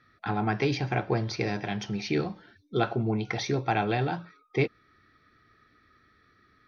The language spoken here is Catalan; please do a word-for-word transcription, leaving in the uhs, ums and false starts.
A la mateixa freqüència de transmissió, la comunicació paral·lela té